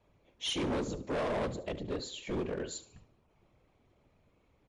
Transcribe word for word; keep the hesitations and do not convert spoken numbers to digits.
She was abroad at the shooters.